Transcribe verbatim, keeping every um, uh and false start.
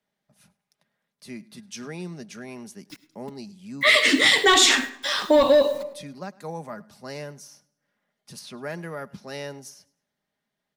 To to dream the dreams that only you. 那是我我。To let go of our plans, to surrender our plans